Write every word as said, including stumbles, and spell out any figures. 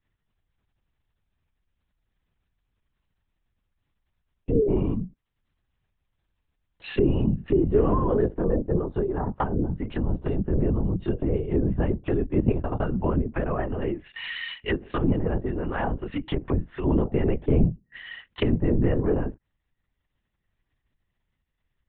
Sí, sí, sí, yo honestamente no soy gran fan, así que no estoy entendiendo mucho de el hype que le tienen a Bad Bunny, pero bueno, es, es- son generaciones nuevas, así que pues uno tiene que, que entender, ¿verdad?